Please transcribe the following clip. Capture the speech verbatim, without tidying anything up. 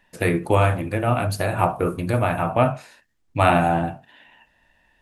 thì qua những cái đó em sẽ học được những cái bài học á, mà